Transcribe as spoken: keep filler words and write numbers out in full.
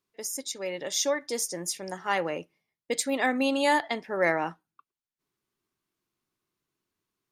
The township is situated a short distance from the highway between Armenia and Pereira.